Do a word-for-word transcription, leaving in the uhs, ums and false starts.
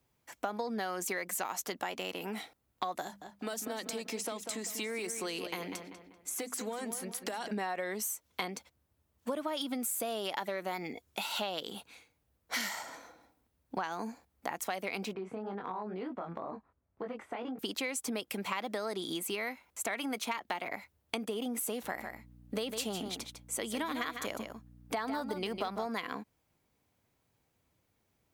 Bumble knows you're exhausted by dating. All the must not take yourself too seriously and six one since that matters. And what do I even say other than hey? Well, that's why they're introducing an all-new Bumble with exciting features to make compatibility easier, starting the chat better, and dating safer. They've, They've changed, changed, so you so don't, you don't have, have to. to. Download, Download the new, the new Bumble, Bumble now.